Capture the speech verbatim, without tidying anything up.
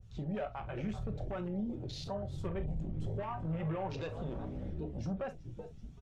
qui lui a, a juste fait trois nuits sans sommeil du tout, trois nuits blanches d'affilée. Donc je vous passe